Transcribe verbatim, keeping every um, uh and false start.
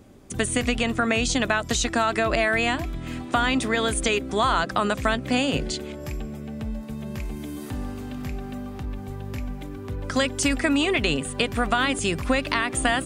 Specific information about the Chicago area? Find Real Estate blog on the front page. Click to Communities. It provides you quick access